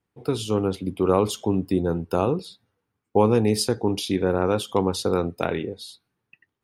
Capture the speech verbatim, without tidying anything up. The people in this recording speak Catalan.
Moltes zones litorals continentals poden ésser considerades com a sedentàries.